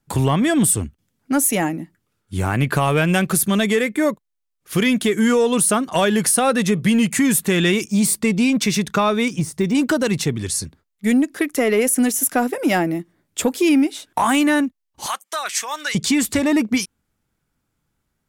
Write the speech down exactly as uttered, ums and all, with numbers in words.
Kullanmıyor musun? Nasıl yani? Yani kahvenden kısmına gerek yok. Frink'e üye olursan aylık sadece bin iki yüz T L'ye istediğin çeşit kahveyi istediğin kadar içebilirsin. Günlük kırk T L'ye sınırsız kahve mi yani? Çok iyiymiş. Aynen. Hatta şu anda iki yüz T L'lik bir...